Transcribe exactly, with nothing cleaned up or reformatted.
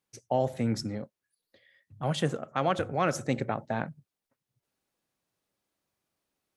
all things new. I want you to, I want, to, want us to think about that.